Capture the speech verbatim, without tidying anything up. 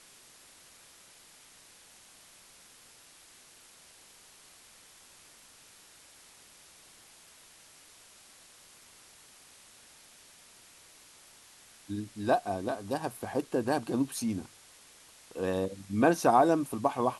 لأ، لأ، دهب في حتّة دهب جنوب سينا. آآ مرسى علم في البحر الأحمر.